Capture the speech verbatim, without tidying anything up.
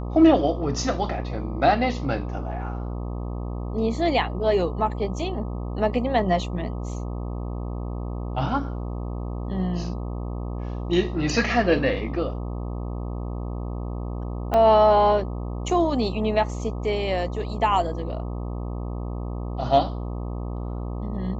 后面我我记得我改成 management 了呀。你是两个有 marketing marketing management 啊？嗯，你你是看的哪一个？呃，就你 university 就医大的这个。啊哈。嗯哼。